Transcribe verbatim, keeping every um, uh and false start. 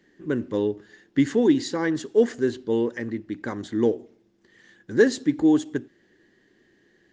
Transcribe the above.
bill before he signs off this bill and it becomes law. This because